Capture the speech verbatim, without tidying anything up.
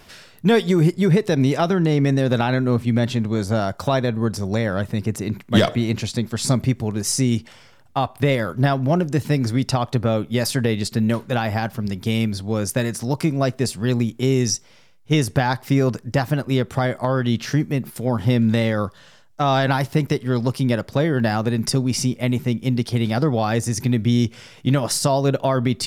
No, you you hit them. The other name in there that I don't know if you mentioned was uh, Clyde Edwards-Helaire. I think it's it might yep. be interesting for some people to see up there. Now, one of the things we talked about yesterday, just a note that I had from the games, was that it's looking like this really is his backfield, definitely a priority treatment for him there. Uh, and I think that you're looking at a player now that, until we see anything indicating otherwise, is going to be, you know, a solid R B two